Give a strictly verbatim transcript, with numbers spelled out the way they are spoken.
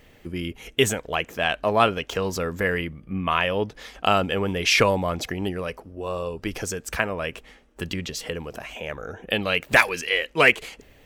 movie isn't like that. A lot of the kills are very mild, um, and when they show them on screen, you're like, whoa, because it's kind of like the dude just hit him with a hammer, and like that was it. Like